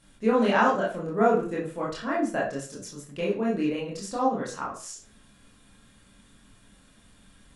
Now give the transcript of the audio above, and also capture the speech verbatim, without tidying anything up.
The only outlet from the road within four times that distance was the gateway leading into Stolliver's house.